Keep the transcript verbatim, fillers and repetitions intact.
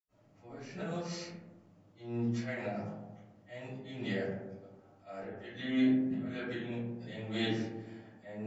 Professionals in China and India are rapidly developing language and